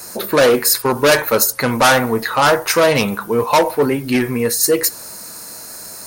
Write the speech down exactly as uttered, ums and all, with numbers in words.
Salt flakes for breakfast combined with hard training will hopefully give me a six